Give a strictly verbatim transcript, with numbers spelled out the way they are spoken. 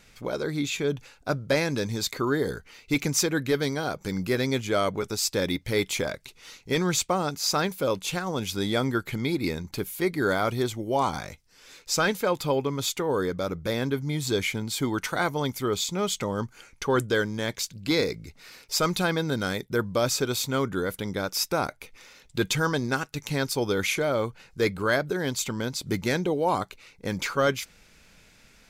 whether he should abandon his career. He considered giving up and getting a job with a steady paycheck. In response, Seinfeld challenged the younger comedian to figure out his why. Seinfeld told him a story about a band of musicians who were traveling through a snowstorm toward their next gig. Sometime in the night, their bus hit a snowdrift and got stuck. Determined not to cancel their show, they grabbed their instruments, began to walk, and trudged